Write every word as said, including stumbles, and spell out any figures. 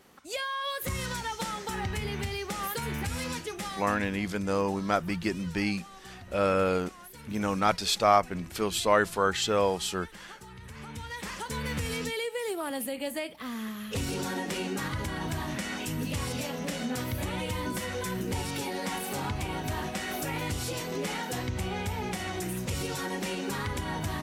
Learning, even though we might be getting beat, uh, you know, not to stop and feel sorry for ourselves or.